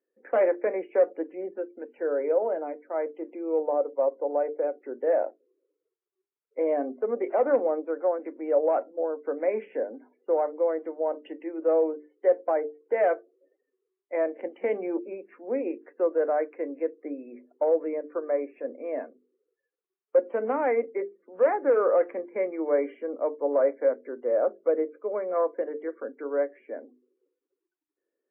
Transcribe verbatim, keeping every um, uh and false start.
try to finish up the Jesus material, and I tried to do a lot about the life after death. And some of the other ones are going to be a lot more information, so I'm going to want to do those step by step and continue each week so that I can get the all the information in. But tonight, it's rather a continuation of the life after death, but it's going off in a different direction.